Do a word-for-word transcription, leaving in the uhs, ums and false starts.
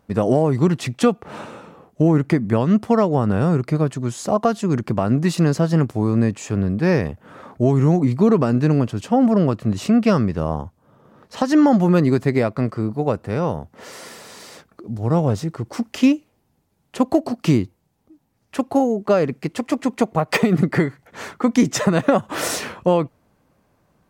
와, 이거를 직접 오, 이렇게 면포라고 하나요? 이렇게 해가지고 싸가지고 이렇게 만드시는 사진을 보내주셨는데, 오, 이런, 이거를 만드는 건 저 처음 보는 것 같은데 신기합니다. 사진만 보면 이거 되게 약간 그거 같아요. 뭐라고 하지? 그 쿠키? 초코 쿠키. 초코가 이렇게 촉촉촉촉 박혀있는 그 쿠키 있잖아요. 어,